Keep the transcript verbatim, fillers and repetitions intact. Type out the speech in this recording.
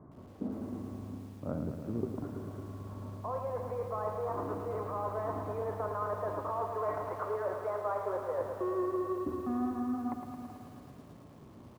Understood. All units be advised, we have a pursuit in progress. The units on non-essential calls directed to clear and stand by to assist.